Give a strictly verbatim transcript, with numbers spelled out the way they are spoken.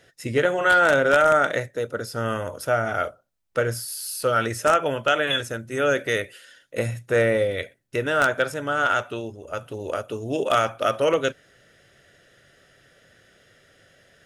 Si quieres una de verdad, este, perso- o sea, personalizada como tal, en el sentido de que este, tienden a adaptarse más a tu, a tu, a tu, gu- a, a todo lo que